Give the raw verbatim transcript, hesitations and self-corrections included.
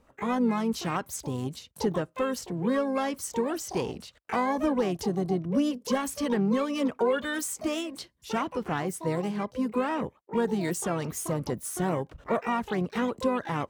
online shop stage to the first real-life store stage, all the way to the did we just hit a million orders stage. Shopify's there to help you grow. Whether you're selling scented soap or offering outdoor outlet